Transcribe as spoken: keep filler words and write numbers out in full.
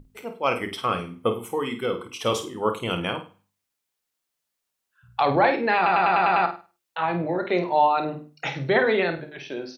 taking up a lot of your time, but before you go, could you tell us what you're working on now? Uh, right now, I'm working on a very ambitious